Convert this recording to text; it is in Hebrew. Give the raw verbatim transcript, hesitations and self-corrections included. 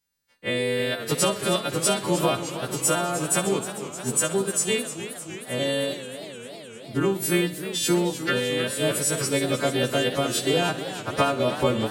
התוצאה הקרובה, התוצאה זה צמוד, זה צמוד אצלי. בלומפילד, שוב, אפס אפס נגד מכבי נתניה פעם שנייה, הפעם לא הפועל